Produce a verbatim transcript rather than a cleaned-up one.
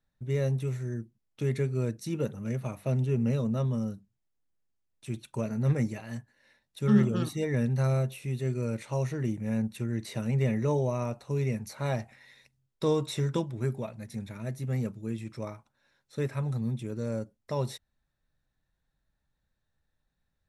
这边就是对这个基本的违法犯罪没有那么就管得那么严，就是有一嗯嗯些人他去这个超市里面就是抢一点肉啊，偷一点菜，都其实都不会管的，警察基本也不会去抓，所以他们可能觉得盗窃。